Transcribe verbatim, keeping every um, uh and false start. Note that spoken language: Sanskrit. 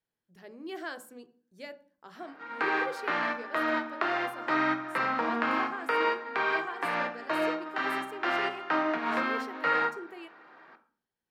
धन्यः अस्मि यत् अहं मीतृषेण व्यवस्थापकेन सह सम्बद्धः अस्मि, यः स्वदलस्य विकासस्य विषये विशेषतया चिन्तयति।